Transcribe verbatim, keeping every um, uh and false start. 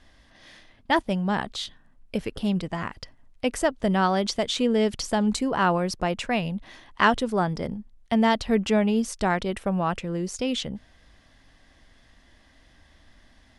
Nothing much, if it came to that, except the knowledge that she lived some two hours by train out of London, and that her journey started from Waterloo Station.